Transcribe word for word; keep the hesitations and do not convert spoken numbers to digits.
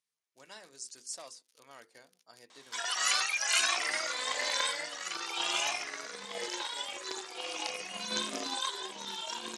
When I visited South America, I had dinner with her.